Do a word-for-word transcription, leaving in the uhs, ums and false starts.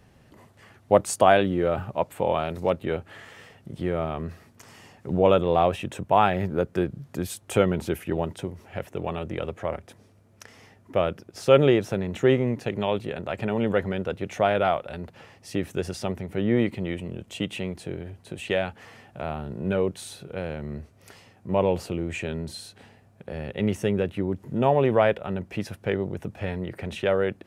what style you're up for and what your your um, wallet allows you to buy, that the, determines if you want to have the one or the other product. But certainly it's an intriguing technology, and I can only recommend that you try it out and see if this is something for you. You can use in your teaching to, to share uh, notes, um, model solutions, uh, anything that you would normally write on a piece of paper with a pen. You can share it